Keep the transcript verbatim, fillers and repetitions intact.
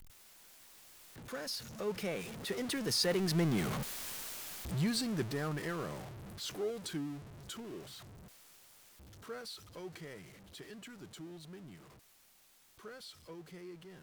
Press OK to enter the settings menu. Using the down arrow, scroll to Tools. Press OK to enter the Tools menu. Press OK again.